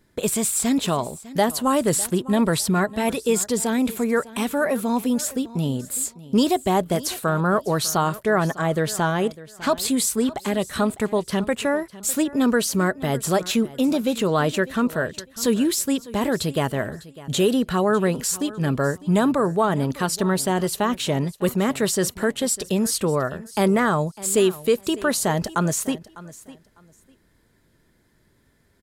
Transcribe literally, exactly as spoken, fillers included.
is essential. That's why the Sleep Number Smart Bed is designed for your ever-evolving sleep needs. Need a bed that's firmer or softer on either side? Helps you sleep at a comfortable temperature? Sleep Number Smart Beds let you individualize your comfort, so you sleep better together. J D Power ranks Sleep Number number one in customer satisfaction with mattresses purchased in-store. And now, save fifty percent on the Sleep...